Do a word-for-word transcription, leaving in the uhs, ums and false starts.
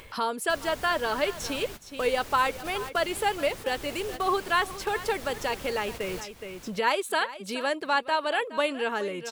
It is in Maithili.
हमसभ जतय रहैत छी ओहि अपार्टमेंट परिसरमे प्रतिदिन बहुत रास छोट छोट बच्चा खेलाइत अछि जाहिसँ जीवन्त वातावरण बनि रहल अछि।